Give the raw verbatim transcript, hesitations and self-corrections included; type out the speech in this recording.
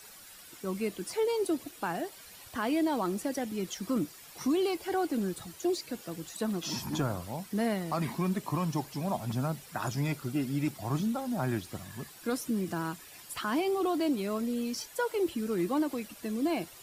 여기에 또 챌린저 폭발, 다이애나 왕사자비의 죽음, 구일일 테러 등을 적중시켰다고 주장하고 있습니다. 진짜요? 네. 아니 그런데 그런 적중은 언제나 나중에 그게 일이 벌어진 다음에 알려지더라고요. 그렇습니다. 사행으로 된 예언이 시적인 비유로 일관하고 있기 때문에